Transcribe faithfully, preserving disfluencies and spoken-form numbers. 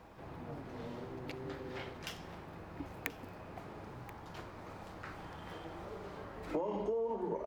وقرآن